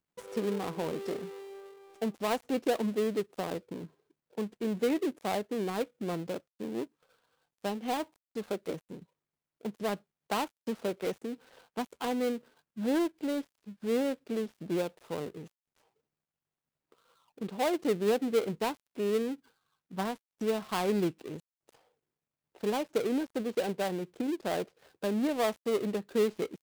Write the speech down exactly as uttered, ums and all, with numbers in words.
Thema heute. Und zwar es geht ja um wilde Zeiten. Und in wilden Zeiten neigt man dazu, sein Herz zu vergessen. Und zwar das zu vergessen, was einem wirklich, wirklich wertvoll ist. Und heute werden wir in das gehen, was dir heilig ist. Vielleicht erinnerst du dich an deine Kindheit. Bei mir war es so in der Kirche. Ich